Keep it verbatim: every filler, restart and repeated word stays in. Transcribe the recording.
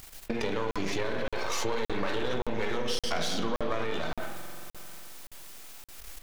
no oficial fue el mayor de bomberos Asdrúbal Varela.